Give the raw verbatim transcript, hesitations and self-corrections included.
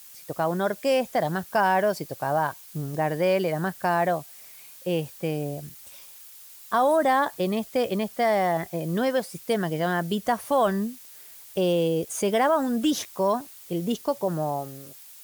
Si tocaba una orquesta era más caro, si tocaba Gardel era más caro. Este, ahora, en este, en este eh, nuevo sistema que se llama Vitaphone, eh, se graba un disco, el disco como,